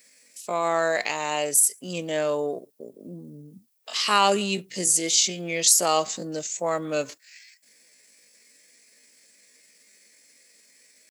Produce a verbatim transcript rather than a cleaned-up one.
far as, you know, w- how you position yourself in the form of